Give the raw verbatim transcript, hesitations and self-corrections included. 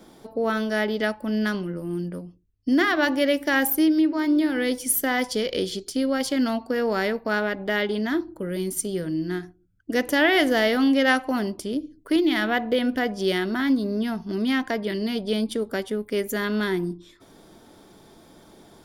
okuwangaalira ku Nnamulondo. Nnaabagereka asiimibwa nnyo olw'ekisa kye, ekitiibwa kye n'okwewaayo kw'abadde alina ku lw'ensi yonna. Gatereza ayongerako nti Queen abadde mpagi y'amaanyi nnyo mu myaka gyonna egy'enkyukakyuka ez'amaanyi